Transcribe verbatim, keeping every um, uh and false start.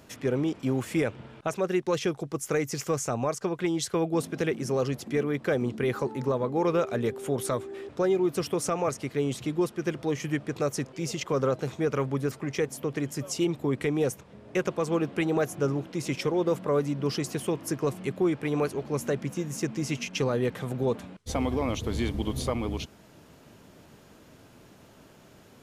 в Перми и Уфе. Осмотреть площадку под строительство Самарского клинического госпиталя и заложить первый камень приехал и глава города Олег Фурсов. Планируется, что Самарский клинический госпиталь площадью пятнадцать тысяч квадратных метров будет включать сто тридцать семь койко-мест. Это позволит принимать до двух тысяч родов, проводить до шестисот циклов ЭКО и принимать около ста пятидесяти тысяч человек в год. Самое главное, что здесь будут самые лучшие